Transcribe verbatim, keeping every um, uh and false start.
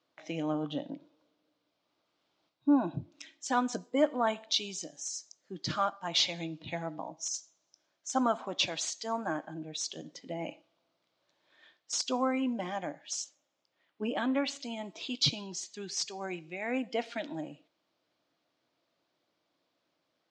theologian. Hmm, sounds a bit like Jesus, who taught by sharing parables, some of which are still not understood today. Story matters. We understand teachings through story very differently